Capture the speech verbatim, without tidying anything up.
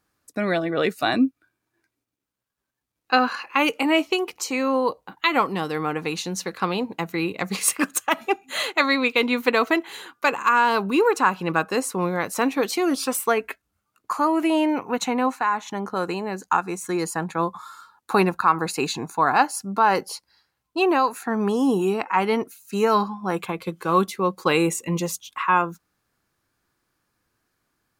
it's been really, really fun. Oh, I and I think too, I don't know their motivations for coming every every single time, every weekend you've been open. But uh, we were talking about this when we were at Centro too. It's just like clothing, which I know fashion and clothing is obviously a central point of conversation for us. But, you know, for me, I didn't feel like I could go to a place and just have